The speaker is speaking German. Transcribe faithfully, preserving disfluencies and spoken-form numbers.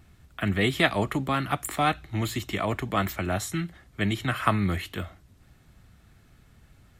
An welcher Autobahnabfahrt muss ich die Autobahn verlassen, wenn ich nach Hamm möchte?